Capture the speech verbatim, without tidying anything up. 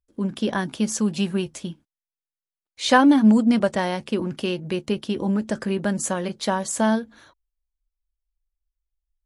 उनकी आंखें सूजी हुई थीं। शाह महमूद ने बताया कि उनके एक बेटे की उम्र तकरीबन साढ़े चार साल